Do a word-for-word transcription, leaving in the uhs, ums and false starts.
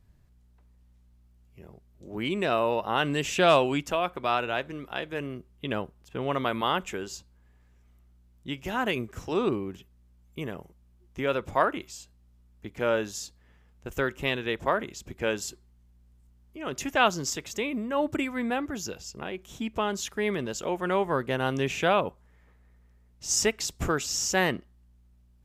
you know, we know on this show, we talk about it. I've been, I've been, you know, it's been one of my mantras. You got to include, you know, the other parties, because the third candidate parties, because, you know, in two thousand sixteen, nobody remembers this. And I keep on screaming this over and over again on this show. six percent